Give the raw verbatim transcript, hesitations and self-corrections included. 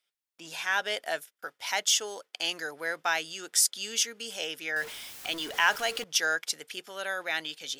the habit of perpetual anger, whereby you excuse your behavior and you act like a jerk to the people that are around you because you